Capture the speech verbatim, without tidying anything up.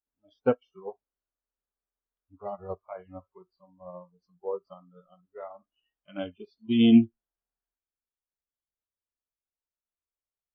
my step stool and brought her up high enough with some uh, with some boards on the on the ground, and I just lean